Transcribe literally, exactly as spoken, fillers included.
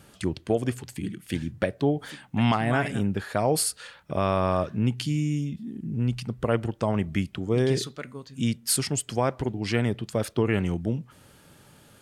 Ти от Пловдив, от Филипето, Майна, In The House. А, Ники, Ники направи брутални битове. Ники е супер готин. И всъщност това е продължението, това е втория ни албум.